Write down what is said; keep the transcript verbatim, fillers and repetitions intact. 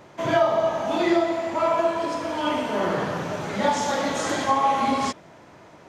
Bill, William Robert is the money bird. Yes, I can say all these.